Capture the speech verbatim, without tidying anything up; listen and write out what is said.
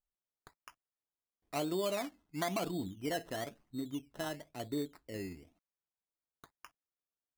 Aluora ma maroon gi rachar nigi kad adek e iye.